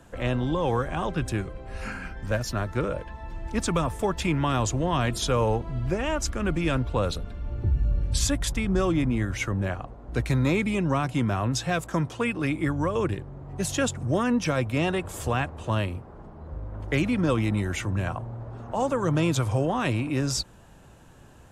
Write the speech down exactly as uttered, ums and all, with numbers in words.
and lower altitude. That's not good. It's about fourteen miles wide, so that's going to be unpleasant. sixty million years from now, the Canadian Rocky Mountains have completely eroded. It's just one gigantic flat plain. eighty million years from now, all that remains of Hawaii is